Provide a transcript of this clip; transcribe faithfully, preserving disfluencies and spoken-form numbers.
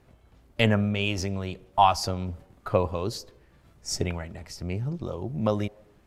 an amazingly awesome co-host sitting right next to me. Hello, Melina.